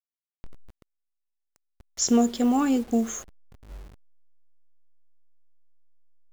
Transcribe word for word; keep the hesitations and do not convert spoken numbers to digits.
смоки мо и гуф